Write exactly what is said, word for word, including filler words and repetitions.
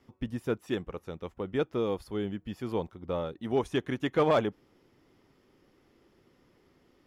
пятьдесят семь процентов побед в свой эм ви пи сезон, когда его все критиковали.